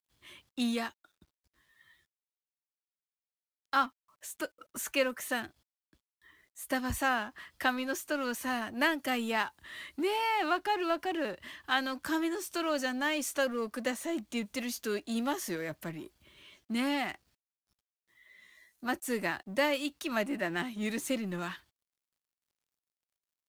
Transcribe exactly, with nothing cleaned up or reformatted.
いや。あ、ストスケロクさん。スタバさ、紙のストローさ、なんか嫌。ねえ、わかるわかる。あの、紙のストローじゃないストローをくださいって言ってる人いますよ、やっぱり。ねえ。松が、だいいっきまでだな、許せるのは。